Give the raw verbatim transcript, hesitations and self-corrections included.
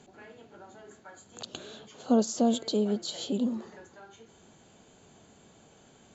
форсаж девять фильм